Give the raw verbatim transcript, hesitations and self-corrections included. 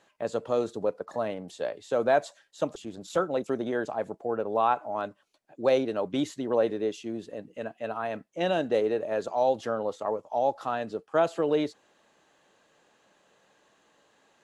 as opposed to what the claims say. So that's some issues. And certainly through the years, I've reported a lot on weight and obesity related issues. And, and, and I am inundated, as all journalists are, with all kinds of press releases